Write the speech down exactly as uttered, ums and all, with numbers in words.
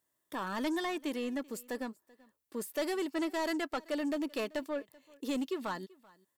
കാലങ്ങളായി തിരയുന്ന പുസ്തകം പുസ്തക വിൽപ്പനക്കാരന്റെ പക്കലുണ്ടെന്ന് കേട്ടപ്പോൾ എനിക്ക് വല്ല